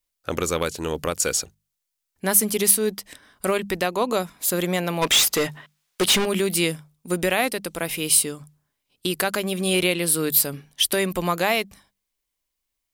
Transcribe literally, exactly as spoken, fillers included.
образовательного процесса. Нас интересует роль педагога в современном обществе, почему люди выбирают эту профессию и как они в ней реализуются, что им помогает